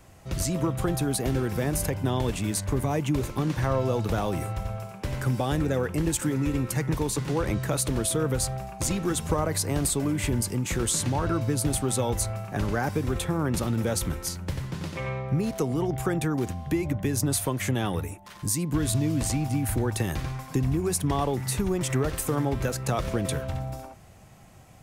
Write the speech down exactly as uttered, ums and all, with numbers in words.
Zebra printers and their advanced technologies provide you with unparalleled value. Combined with our industry-leading technical support and customer service, Zebra's products and solutions ensure smarter business results and rapid returns on investments. Meet the little printer with big business functionality, Zebra's new Z D four ten, the newest model two inch direct thermal desktop printer.